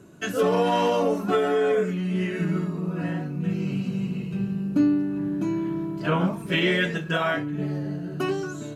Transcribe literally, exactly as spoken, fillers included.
It's over you and me. Don't fear the darkness.